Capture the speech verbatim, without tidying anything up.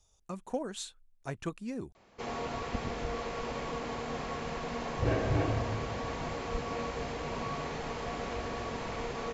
Of course, I took you.